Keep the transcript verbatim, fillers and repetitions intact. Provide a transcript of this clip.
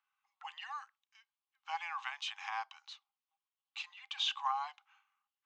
when you're, that intervention happens, can you describe